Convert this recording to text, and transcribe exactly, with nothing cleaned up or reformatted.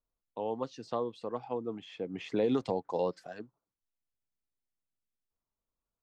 هو ماتش صعب بصراحة، وأنا مش مش لاقي له توقعات، فاهم.